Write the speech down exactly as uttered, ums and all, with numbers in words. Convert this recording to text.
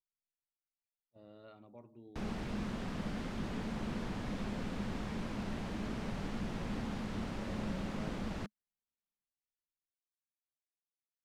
آه، انا برضو